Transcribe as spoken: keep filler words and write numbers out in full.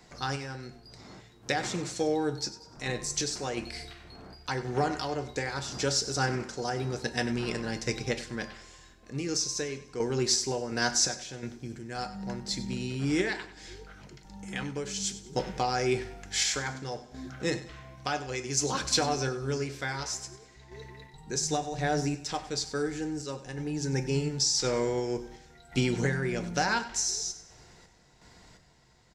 I am dashing forward, and it's just like I run out of dash just as I'm colliding with an enemy, and then I take a hit from it. Needless to say, go really slow in that section. You do not want to be yeah, ambushed by shrapnel. Eh. By the way, these lockjaws are really fast. This level has the toughest versions of enemies in the game, so be wary of that.